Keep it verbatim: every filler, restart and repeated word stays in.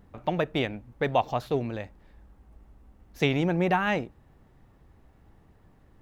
ต้องไปเปลี่ยนไปบอกคอสตูมมาเลยสีนี้มันไม่ได้